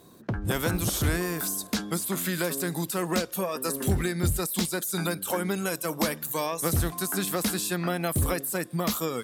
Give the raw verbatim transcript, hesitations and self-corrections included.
Ja, wenn du schläfst, bist du vielleicht ein guter Rapper. Das Problem ist, dass du selbst in deinen Träumen leider wack warst. Was juckt es dich, was ich in meiner Freizeit mache?